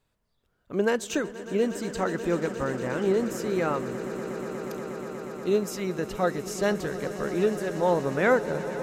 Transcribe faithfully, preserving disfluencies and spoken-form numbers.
I mean, that's true. You didn't see Target Field get burned down. You didn't see um, you didn't see the Target Center get burned. You didn't see Mall of America.